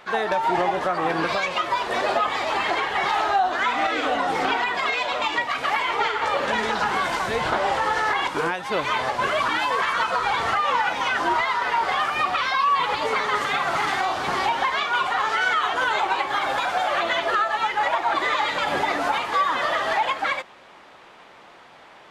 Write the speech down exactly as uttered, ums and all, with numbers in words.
Đây là phù hợp càng hiền được không? Hai sửa.